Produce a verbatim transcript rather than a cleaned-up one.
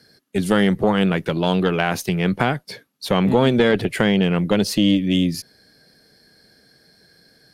is very important, like the longer lasting impact. So I'm mm. going there to train, and I'm going to see these